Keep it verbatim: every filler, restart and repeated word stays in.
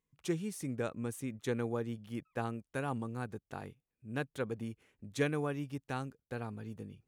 ꯆꯍꯤꯁꯤꯡꯗ ꯃꯁꯤ ꯖꯅꯨꯋꯥꯔꯤꯒꯤ ꯇꯥꯡ ꯇꯔꯥꯃꯉꯥꯗ ꯇꯥꯏ ꯅꯠꯇ꯭ꯔꯕꯗꯤ ꯖꯅꯨꯋꯥꯔꯤꯒꯤ ꯇꯥꯡ ꯇꯔꯥꯃꯔꯤꯗꯅꯤ꯫